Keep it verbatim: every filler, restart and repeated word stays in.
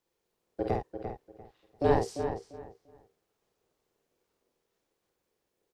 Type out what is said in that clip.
Okay. Okay. Nice. Nice.